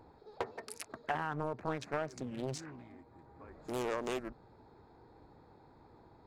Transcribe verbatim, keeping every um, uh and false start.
Ah, more points for us to use. Yeah, maybe.